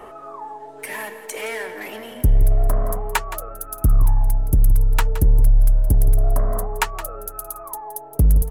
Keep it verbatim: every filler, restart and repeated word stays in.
God damn, Rainy.